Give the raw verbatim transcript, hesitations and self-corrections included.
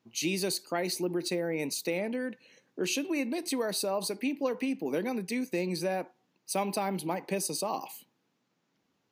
Jesus Christ libertarian standard? Or should we admit to ourselves that people are people? They're going to do things that sometimes might piss us off.